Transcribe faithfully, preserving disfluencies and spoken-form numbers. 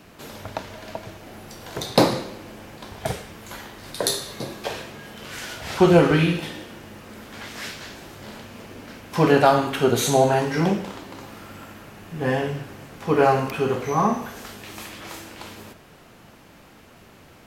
Put a reed, put it onto the small mandrel, then put it onto the plank.